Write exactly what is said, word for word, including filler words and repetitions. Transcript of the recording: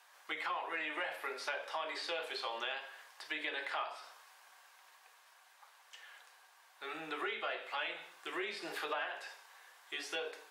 we can't really reference that tiny surface on there to begin a cut. And the rebate plane, the reason for that is that